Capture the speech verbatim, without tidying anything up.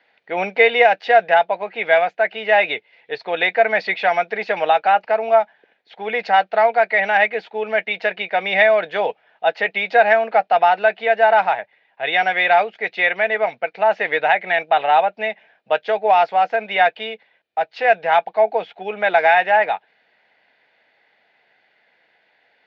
कि उनके लिए अच्छे अध्यापकों की व्यवस्था की जाएगी। इसको लेकर मैं शिक्षा मंत्री से मुलाकात करूंगा। स्कूली छात्राओं का कहना है कि स्कूल में टीचर की कमी है और जो अच्छे टीचर हैं उनका तबादला किया जा रहा है। हरियाणा वेयर हाउस के चेयरमैन एवं पृथला से विधायक नैनपाल रावत ने बच्चों को आश्वासन दिया कि अच्छे अध्यापकों को स्कूल में लगाया जाएगा।